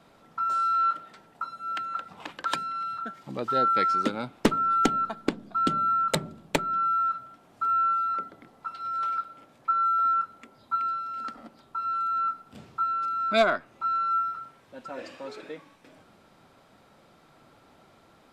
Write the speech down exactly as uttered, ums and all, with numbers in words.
How about that fixes it, huh? There. That's how it's supposed to be.